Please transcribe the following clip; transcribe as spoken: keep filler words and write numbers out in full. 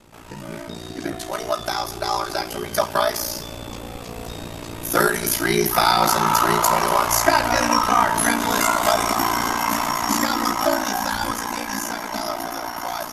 You bid twenty-one thousand dollars actual retail price. thirty-three thousand three hundred twenty-one dollars. Scott, you got a new car. Congratulations, buddy. Scott won thirty thousand eighty-seven dollars for the prize.